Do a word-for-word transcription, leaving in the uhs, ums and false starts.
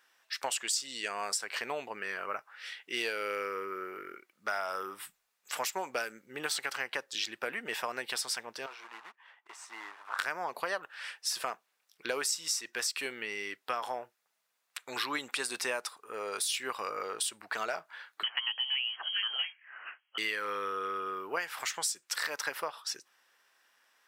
Je pense que si, il y a un sacré nombre, mais euh, voilà. Et euh, bah franchement, bah mille neuf cent quatre-vingt-quatre, je l'ai pas lu, mais Fahrenheit quatre cent cinquante et un, je l'ai lu, et c'est vraiment incroyable. Enfin, là aussi, c'est parce que mes parents ont joué une pièce de théâtre euh, sur euh, ce bouquin-là. Et euh, ouais, franchement, c'est très très fort. C'est